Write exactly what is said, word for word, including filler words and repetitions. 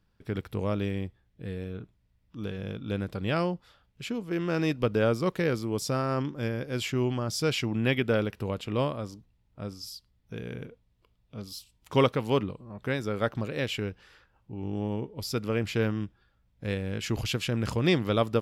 אלקטורלי לנתניהו. ושוב, אם אני אתבדע, אז אוקיי, אז הוא עושה איזשהו מעשה שהוא נגד האלקטורט שלו, אז, אז, אז כל הכבוד לו, אוקיי? זה רק מראה שהוא עושה דברים שהם, שהוא חושב שהם נכונים, ולאו